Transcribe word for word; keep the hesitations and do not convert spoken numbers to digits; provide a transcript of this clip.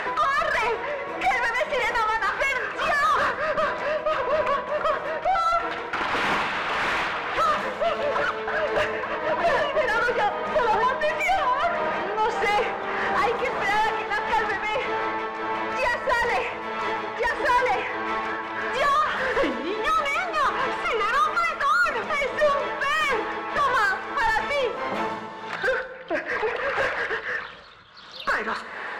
¡Corre! ¡Que el bebé sirena va a nacer ya! ¡Me ha liberado ya de la maldición! No sé, hay que esperar a que nazca el bebé. ¡Ya sale! ¡Ya sale! ¡Ya! ¡Niño, niño! ¡Sirena Python! ¡Es un pez! ¡Toma! ¡Para ti! Kairos,